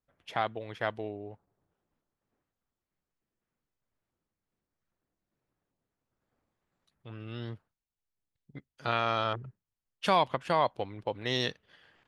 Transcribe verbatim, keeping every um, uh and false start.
ชาบงชาบูอืมอ่าชอบครับชอบผมผมนี่